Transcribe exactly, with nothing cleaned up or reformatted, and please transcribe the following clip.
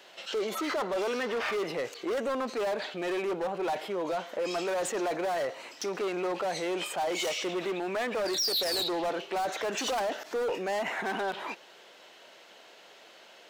तो इसी का बगल में जो केज है, ये दोनों पेयर मेरे लिए बहुत लाखी होगा, मतलब ऐसे लग रहा है, क्योंकि इन लोगों का हेल्थ, साइज, एक्टिविटी, मूवमेंट और इससे पहले दो बार क्लच कर चुका है। तो मैं